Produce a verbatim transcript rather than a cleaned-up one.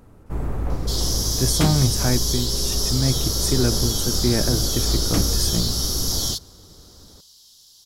The song is high-pitched to make its syllables appear as difficult to sing.